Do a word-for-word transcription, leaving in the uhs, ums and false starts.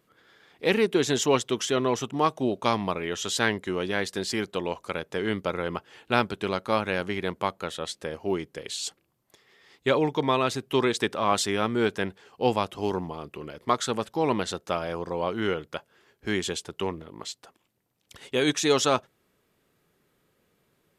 Erityisen suosituksi on noussut makuukammari, jossa sänky on jäisten siirtolohkareiden ympäröimä, lämpötila kahden ja viiden pakkasasteen huiteissa. Ja ulkomaalaiset turistit Aasiaa myöten ovat hurmaantuneet, maksavat kolmesataa euroa yöltä hyisestä tunnelmasta. Ja yksi osa